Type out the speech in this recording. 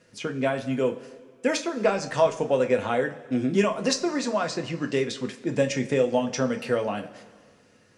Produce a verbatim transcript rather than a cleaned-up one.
certain guys, and you go, there's certain guys in college football that get hired. Mm-hmm. You know, this is the reason why I said Hubert Davis would eventually fail long-term at Carolina.